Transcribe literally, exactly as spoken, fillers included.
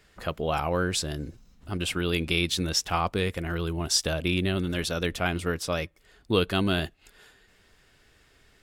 a couple hours and I'm just really engaged in this topic and I really want to study, you know, and then there's other times where it's like, look, I'm a,